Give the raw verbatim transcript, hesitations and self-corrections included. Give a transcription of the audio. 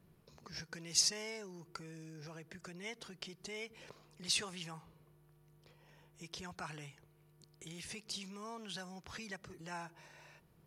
que je connaissais ou que j'aurais pu connaître, qui étaient les survivants et qui en parlaient. Et effectivement, nous avons pris la, la,